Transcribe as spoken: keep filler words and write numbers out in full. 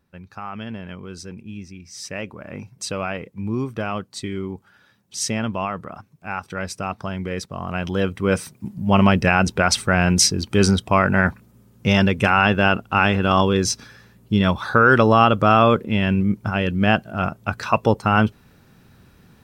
in common, and it was an easy segue. So I moved out to Santa Barbara after I stopped playing baseball, and I lived with one of my dad's best friends, his business partner, and a guy that I had always, you know, heard a lot about, and I had met a, a couple times.